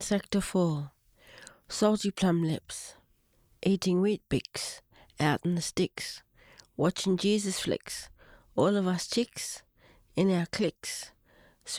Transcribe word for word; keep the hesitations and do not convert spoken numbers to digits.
Sector four. Salty plum lips. Eating Weet-Bix. Out in the sticks. Watching Jesus flicks. All of us chicks. In our cliques.